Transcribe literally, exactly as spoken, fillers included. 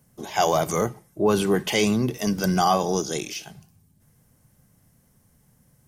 however, was retained in the novelization.